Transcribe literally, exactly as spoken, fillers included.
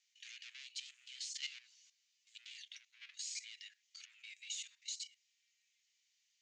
Трудовой день не оставил мне другого следа, кроме веселости.